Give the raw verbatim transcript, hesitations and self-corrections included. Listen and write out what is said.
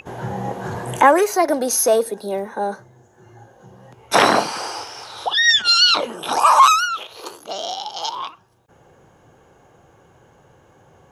At least I can be safe in here, huh?